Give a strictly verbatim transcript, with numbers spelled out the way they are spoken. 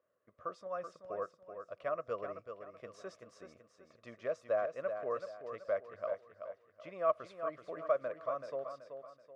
Personalized support, accountability, consistency to do just that, and of course, take back your health. Genie offers free forty-five minute consults,